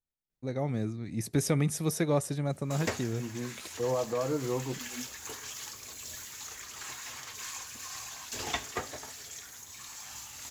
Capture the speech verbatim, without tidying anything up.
Legal mesmo. E especialmente se você gosta de metanarrativa. Uhum. Eu adoro o jogo.